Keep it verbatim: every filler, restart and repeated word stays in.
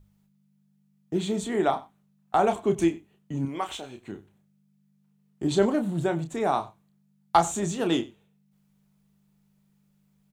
Et Jésus est là, à leur côté, il marche avec eux. Et j'aimerais vous inviter à, à saisir les,